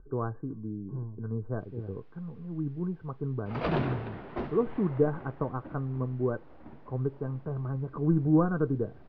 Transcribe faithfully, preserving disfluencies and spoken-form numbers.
situasi di hmm. Indonesia gitu. Yeah. Kan ini wibu nih semakin banyak. Lo sudah atau akan membuat komik yang temanya kewibuan atau tidak?